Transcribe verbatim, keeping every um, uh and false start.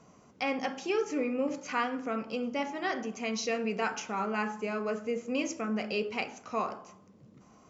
An appeal to remove Tan from indefinite detention without trial last year was dismissed from the apex court.